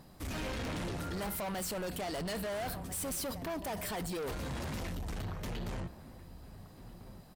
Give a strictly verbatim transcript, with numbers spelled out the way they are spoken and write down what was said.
L'information locale à neuf heures, c'est sur Pontac Radio.